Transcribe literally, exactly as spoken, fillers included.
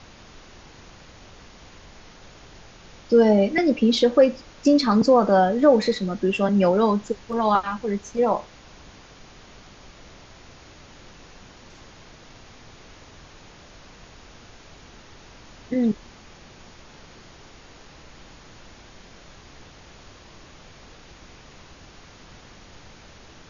对，那你平时会经常做的肉是什么？比如说牛肉、猪肉啊，或者鸡肉？嗯，